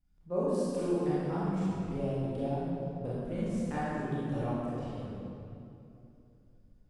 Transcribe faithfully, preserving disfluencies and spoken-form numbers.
Both true and untrue, Pierre began, but Prince Andrew interrupted him.